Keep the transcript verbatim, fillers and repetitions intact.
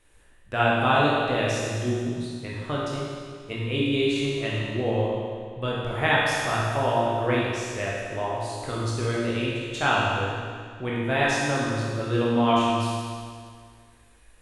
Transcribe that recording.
died violent deaths in duels, in hunting, in aviation, and in war, but perhaps by far the greatest death loss comes during the age of childhood, when vast numbers of the little Martians